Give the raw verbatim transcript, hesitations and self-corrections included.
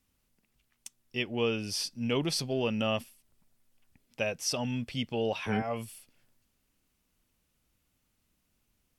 it was noticeable enough that some people have